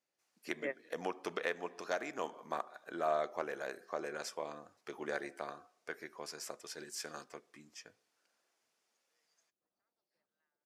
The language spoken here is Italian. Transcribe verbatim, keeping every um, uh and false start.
che eh. è, molto, è molto carino, ma la, qual, è la, qual è la sua peculiarità? Per che cosa è stato selezionato al Pince?